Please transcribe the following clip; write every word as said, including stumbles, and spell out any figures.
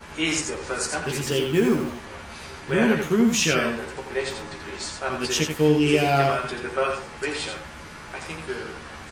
is the first country. This is a new, new and improved show. The population decrease. The Chick Foley uh, the birth ratio. I think. Uh,